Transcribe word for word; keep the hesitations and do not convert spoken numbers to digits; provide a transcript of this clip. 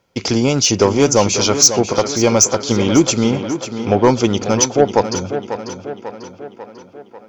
i klienci dowiedzą się, że współpracujemy z takimi ludźmi, mogą wyniknąć kłopoty.